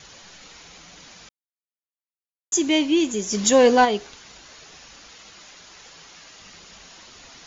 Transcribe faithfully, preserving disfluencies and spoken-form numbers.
Тебя видеть, Джой лайк!